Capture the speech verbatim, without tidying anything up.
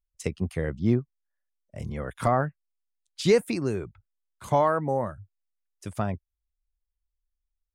taking care of you and your car. Jiffy Lube, car more. To find